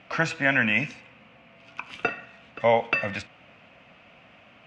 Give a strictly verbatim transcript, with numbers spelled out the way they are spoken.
crispy underneath. Oh, I've just